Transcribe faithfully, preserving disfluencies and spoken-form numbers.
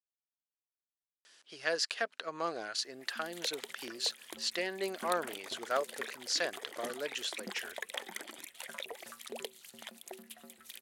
He has kept among us in times of peace standing armies without the consent of our legislature.